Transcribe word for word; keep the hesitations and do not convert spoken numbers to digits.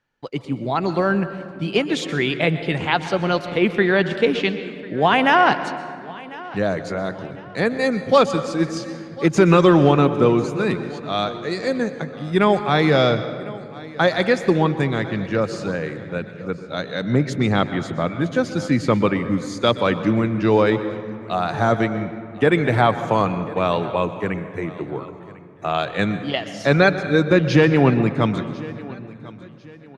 If you want to learn the industry and can have someone else pay for your education, why not? Why not? Yeah, exactly. And and plus, it's it's it's another one of those things. Uh, and uh, you know, I, uh, I I guess the one thing I can just say that that I, it makes me happiest about it is just to see somebody whose stuff I do enjoy, uh, having getting to have fun while while getting paid to work. Uh, and yes, and that that genuinely comes.